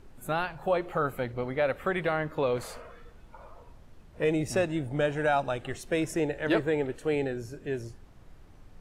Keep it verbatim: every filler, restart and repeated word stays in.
It's not quite perfect, but we got it pretty darn close. And you said you've measured out like your spacing, everything yep. in between is is